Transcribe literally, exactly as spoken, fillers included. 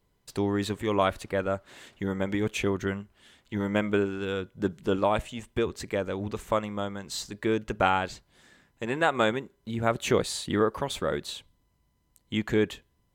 stories of your life together. You remember your children. You remember the, the, the life you've built together, all the funny moments, the good, the bad. And in that moment, you have a choice. You're at a crossroads. You could